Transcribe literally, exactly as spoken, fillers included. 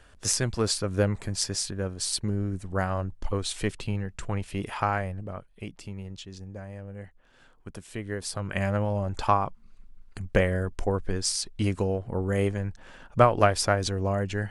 The simplest of them consisted of a smooth, round post fifteen or twenty feet high and about eighteen inches in diameter, with the figure of some animal on top, a bear, porpoise, eagle, or raven, about life-size or larger.